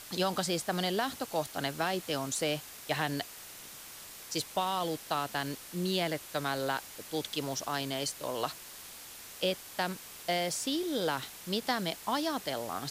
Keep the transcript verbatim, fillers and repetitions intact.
jonka siis tämmöinen lähtökohtainen väite on se, ja hän siis paaluttaa tämän mielettömällä tutkimusaineistolla, että sillä, mitä me ajatellaan